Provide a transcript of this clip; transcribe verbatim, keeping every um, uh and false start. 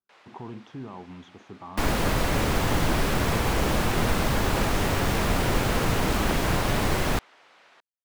recorded two albums with the band.